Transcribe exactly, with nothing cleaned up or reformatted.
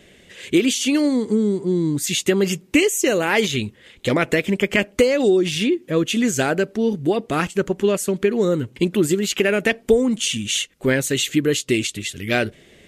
Eles tinham um, um, um sistema de tecelagem, que é uma técnica que até hoje é utilizada por boa parte da população peruana. Inclusive, eles criaram até pontes com essas fibras têxteis, tá ligado?